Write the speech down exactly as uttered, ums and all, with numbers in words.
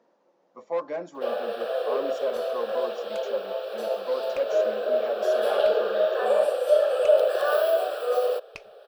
Before guns were invented, armies had to throw bullets at each other, and if the bullet touched you, you had to sit out until they had flown.